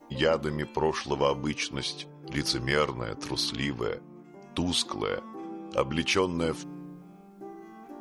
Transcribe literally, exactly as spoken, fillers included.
ядами прошлого обычность, лицемерная, трусливая, тусклая, облеченная в